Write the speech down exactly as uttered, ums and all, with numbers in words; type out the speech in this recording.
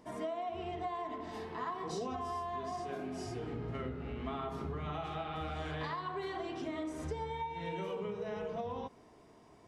Say that I tried. What's the sense of hurting my pride? I really can't stay. Get over that hole.